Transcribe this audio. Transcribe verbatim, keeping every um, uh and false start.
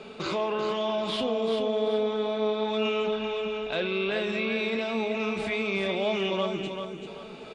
الرسول الذين هم في غمرة